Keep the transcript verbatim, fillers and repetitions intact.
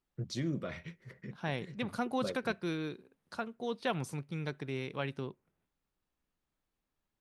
じゅうばい。はい。でも観光地価倍って。格、観光地はもうその金額で割と